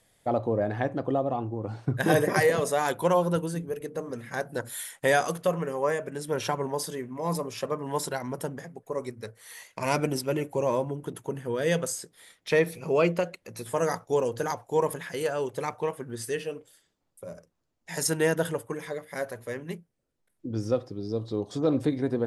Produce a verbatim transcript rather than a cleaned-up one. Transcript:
على كوره، يعني حياتنا كلها عباره عن كوره. دي حقيقة بصراحة، الكرة واخدة جزء كبير جدا من حياتنا. هي أكتر من هواية بالنسبة للشعب المصري، معظم الشباب المصري عامة بيحب الكرة جدا. يعني أنا بالنسبة لي الكرة أه ممكن تكون هواية، بس شايف هوايتك تتفرج على الكورة وتلعب كورة في الحقيقة وتلعب كورة في البلاي ستيشن، فتحس إن هي داخلة في كل حاجة في حياتك، فاهمني؟ بالظبط بالظبط، وخصوصا فكره